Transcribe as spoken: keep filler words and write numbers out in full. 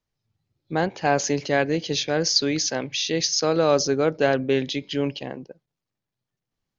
من تحصیل کرده کشور سوئیسم. شش سال آزگار در بلژیک جون کندم.